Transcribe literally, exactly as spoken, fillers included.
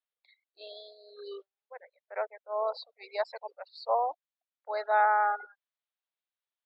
Y bueno, y espero que todo eso que hoy día se conversó pueda